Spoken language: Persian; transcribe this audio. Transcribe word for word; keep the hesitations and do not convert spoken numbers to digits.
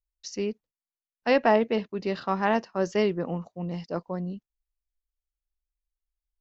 پرسید آیا برای بهبودی خواهرت حاضری به اون خون اهدا کنی؟